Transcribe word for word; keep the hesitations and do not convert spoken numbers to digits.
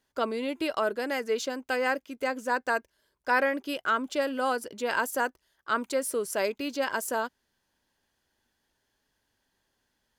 community organisation तयार कित्याक जातात कारण की आमचे लॉज जे आसात आमचे सोसायटी जे आसा